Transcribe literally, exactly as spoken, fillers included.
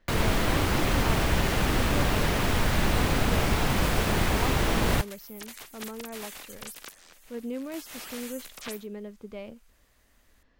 Emerson among our lecturers, with numerous distinguished clergymen of the day.